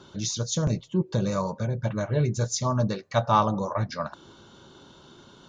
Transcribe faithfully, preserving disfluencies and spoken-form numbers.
registrazione di tutte le opere per la realizzazione del catalogo regionale.